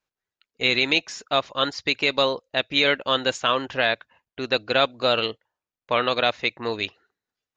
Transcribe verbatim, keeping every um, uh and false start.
A remix of "Unspeakable" appeared on the soundtrack to the Grub Girl pornographic movie.